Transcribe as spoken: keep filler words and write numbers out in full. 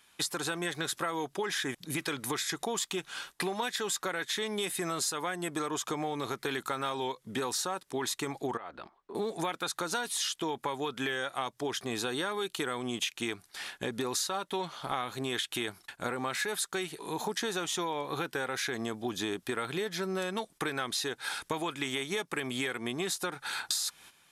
Міністр замежных справаў Польшы Вітальд Вашчыкоўскі тлумачыў скарачэнне фінансавання беларускамоўнага тэлеканалу «Белсат» польскім урадам. Ну, варта сказаць, што паводле апошняй заявы кіраўнічкі «Белсату» Агнешкі Рымашэвскай, хутчэй за ўсё гэтае рашэнне будзе перагледжанае. Ну, прынамсі, паводле яе прэм'ер-міністр